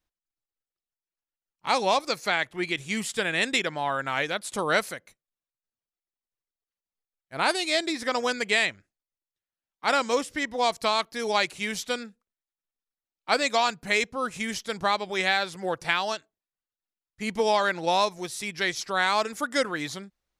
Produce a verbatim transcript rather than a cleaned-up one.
I love the fact we get Houston and Indy tomorrow night. That's terrific. And I think Indy's going to win the game. I know most people I've talked to like Houston. I think on paper, Houston probably has more talent. People are in love with C J Stroud, and for good reason.